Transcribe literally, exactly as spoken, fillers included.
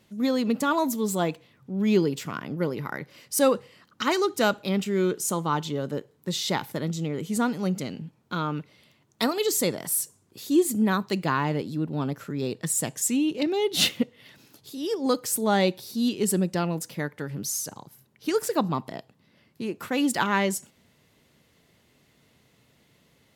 really, McDonald's was like really trying really hard. So I looked up Andrew Salvaggio, the, the chef, that engineer. He's on LinkedIn. Um, and let me just say this. He's not the guy that you would want to create a sexy image. He looks like he is a McDonald's character himself. He looks like a Muppet. He crazed eyes.